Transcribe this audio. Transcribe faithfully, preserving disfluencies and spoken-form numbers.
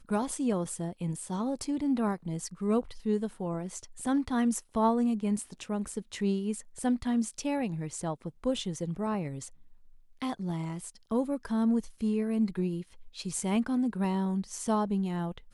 Graciosa, in solitude and darkness, groped through the forest, sometimes falling against the trunks of trees, sometimes tearing herself with bushes and briars. At last, overcome with fear and grief, she sank on the ground, sobbing out,